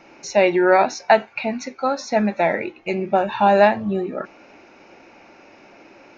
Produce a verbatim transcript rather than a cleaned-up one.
beside Ross at Kensico Cemetery in Valhalla, New York.